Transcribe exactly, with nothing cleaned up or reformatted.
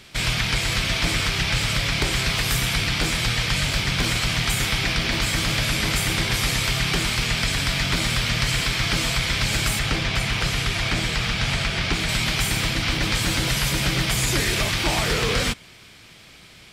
See the fire in